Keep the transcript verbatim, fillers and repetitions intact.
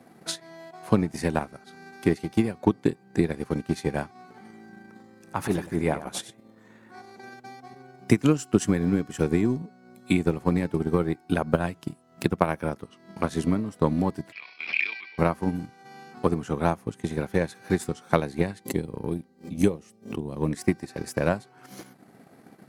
Φωνή της Ελλάδας. Κυρίες και κύριοι, ακούτε τη ραδιοφωνική σειρά Αφύλακτη Διάβαση. Τίτλος του σημερινού επεισοδίου: η δολοφονία του Γρηγόρη Λαμπράκη και το παρακράτος, βασισμένο στο ομότιτλο βιβλίο που γράφουν ο δημοσιογράφος και συγγραφέας Χρήστος Χαλαζιάς και ο γιος του αγωνιστή της αριστεράς,